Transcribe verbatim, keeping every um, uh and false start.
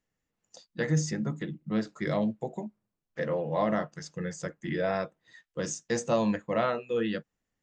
ya que siento que lo he descuidado un poco, pero ahora pues con esta actividad pues he estado mejorando y